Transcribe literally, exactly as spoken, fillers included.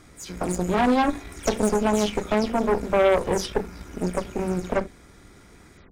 Związania, z takim związaniem się kończą, bo, bo takim